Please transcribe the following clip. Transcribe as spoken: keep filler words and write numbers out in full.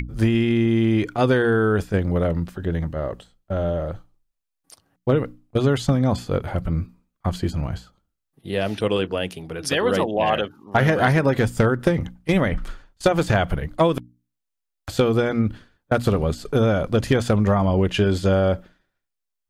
The other thing, what I'm forgetting about, uh, what was there something else that happened off season wise? Yeah, I'm totally blanking, but it's there like was right a lot there. of. I had I had like a third thing. Anyway, stuff is happening. Oh, the, so then that's what it was. Uh, the T S M drama, which is uh,